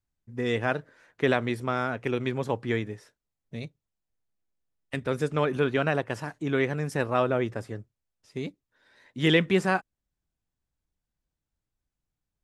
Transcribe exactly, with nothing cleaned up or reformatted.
de dejar que la misma, que los mismos opioides, ¿sí? Entonces no, lo llevan a la casa y lo dejan encerrado en la habitación, ¿sí? Y él empieza,